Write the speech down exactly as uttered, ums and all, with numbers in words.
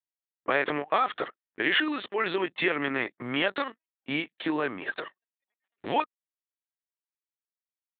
Поэтому автор решил использовать термины метр и километр. Вот